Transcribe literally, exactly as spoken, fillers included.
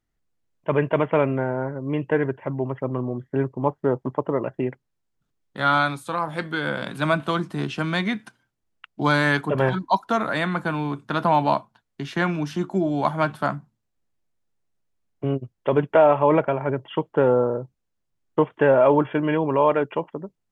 طب انت مثلا آه، مين تاني بتحبه مثلا من الممثلين في مصر في الفترة الأخيرة؟ يعني الصراحة بحب زي ما انت قلت هشام ماجد، وكنت تمام. حابب اكتر ايام ما كانوا الثلاثة مع بعض، هشام وشيكو واحمد فهمي. مم. طب انت هقول لك على حاجة، انت شفت شفت أول فيلم ليهم اللي هو ورقة شفرة ده؟